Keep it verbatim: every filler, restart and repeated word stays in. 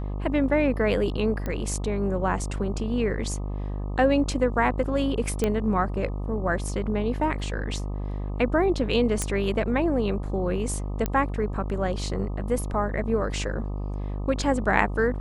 have been very greatly increased during the last twenty years, owing to the rapidly extended market for worsted manufacturers, a branch of industry that mainly employs the factory population of this part of Yorkshire, which has Bradford,